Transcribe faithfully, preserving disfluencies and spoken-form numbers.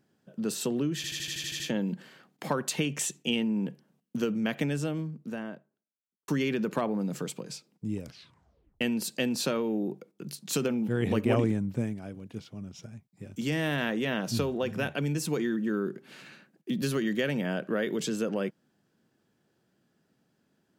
the solution partakes in the mechanism that created the problem in the first place. Yes. And and so so then very like Hegelian you, thing, I would just want to say. Yes. Yeah, yeah. So mm-hmm. like that, I mean, this is what you're you're this is what you're getting at, right? Which is that like